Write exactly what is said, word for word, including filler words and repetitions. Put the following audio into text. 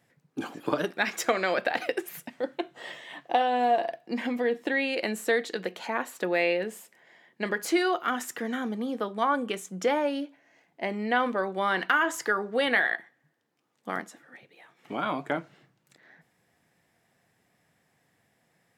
What? I don't know what that is. uh, number three, In Search of the Castaways. Number two, Oscar nominee, The Longest Day. And number one, Oscar winner, Lawrence of Arabia. Wow, okay.